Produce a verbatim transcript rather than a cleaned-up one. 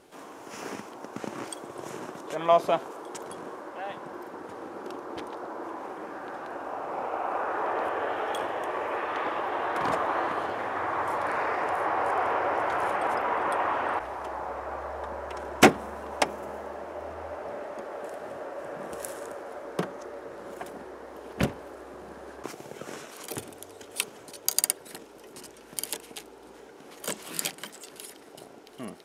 Känner Lasse? Nej.